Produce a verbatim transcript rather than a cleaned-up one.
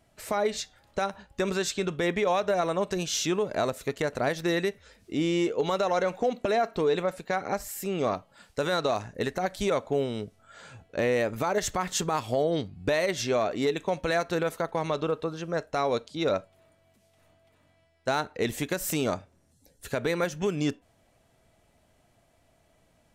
faz, tá? Temos a skin do Baby Yoda, ela não tem estilo, ela fica aqui atrás dele. E o Mandalorian completo, ele vai ficar assim, ó. Tá vendo, ó? Ele tá aqui, ó, com é, várias partes marrom, bege, ó. E ele completo, ele vai ficar com a armadura toda de metal aqui, ó. Tá? Ele fica assim, ó. Fica bem mais bonito.